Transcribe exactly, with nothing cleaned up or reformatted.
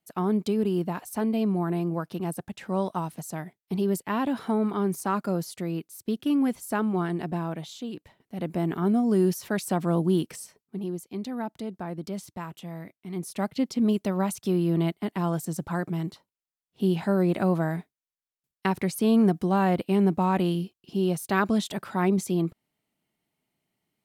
on duty that Sunday morning working as a patrol officer, and he was at a home on Saco Street speaking with someone about a sheep that had been on the loose for several weeks when he was interrupted by the dispatcher and instructed to meet the rescue unit at Alice's apartment. He hurried over. After seeing the blood and the body, he established a crime scene.